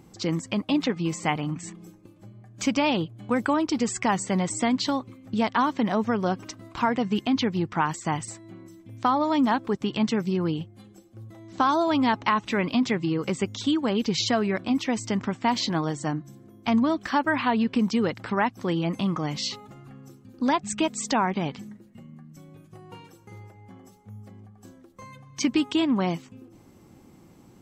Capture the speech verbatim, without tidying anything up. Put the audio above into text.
questions in interview settings. Today, we're going to discuss an essential, yet often overlooked, part of the interview process: following up with the interviewee. Following up after an interview is a key way to show your interest and professionalism, and we'll cover how you can do it correctly in English. Let's get started. To begin with,